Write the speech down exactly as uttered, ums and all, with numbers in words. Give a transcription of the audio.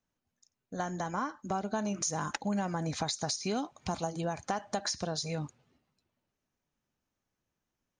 L'endemà va organitzar una manifestació per la llibertat d'expressió.